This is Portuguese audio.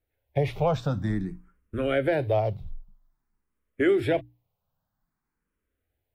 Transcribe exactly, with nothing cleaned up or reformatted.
Resposta dele: não é verdade. Eu já